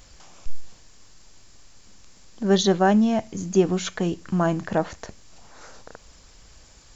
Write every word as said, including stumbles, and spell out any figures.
выживание с девушкой майнкрафт